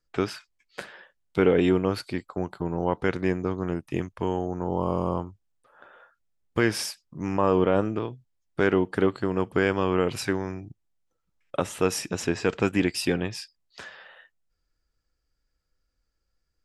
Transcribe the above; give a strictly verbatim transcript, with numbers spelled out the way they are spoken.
pero hay unos que como que uno va perdiendo con el tiempo, uno va pues madurando, pero creo que uno puede madurar según hasta ci- hacia ciertas direcciones.